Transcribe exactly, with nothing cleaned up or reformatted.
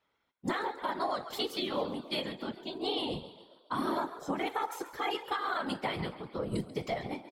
なんかの記事を見てるときに、ああ、これが使いか、みたいなことを言ってたよね。